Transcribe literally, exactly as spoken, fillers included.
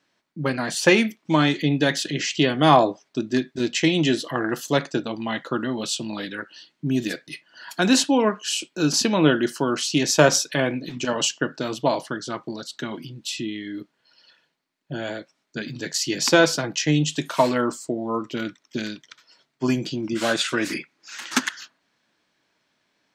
when I saved my index H T M L, the, the, the changes are reflected on my Cordova simulator immediately. And this works uh, similarly for C S S and in JavaScript as well. For example, let's go into uh, the index C S S and change the color for the, the blinking device ready.